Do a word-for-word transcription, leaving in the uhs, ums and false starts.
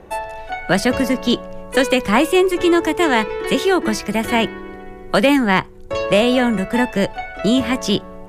和食好き、そして海鮮好きの方はぜひお越しください。お電話 ゼロよんろくろく にーはち